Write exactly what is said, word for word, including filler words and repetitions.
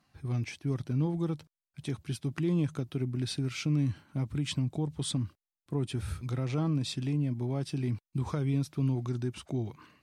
Иван четвёртый Новгород, о тех преступлениях, которые были совершены опричным корпусом против горожан, населения, обывателей, духовенства Новгорода и Пскова.